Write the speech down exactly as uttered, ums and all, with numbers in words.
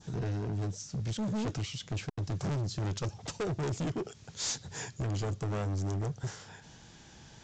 więc biskup mhm. się troszeczkę świętej pamięci Ryczard pomylił. Ja żartowałem z niego.